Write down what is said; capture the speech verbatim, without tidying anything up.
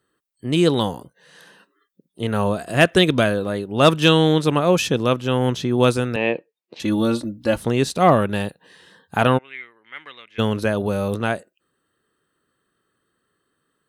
Nia Long. You know, I had to think about it. Like, Love Jones, I'm like, oh shit, Love Jones, she wasn't that. She was definitely a star in that. I don't really remember Love Jones that well. It's not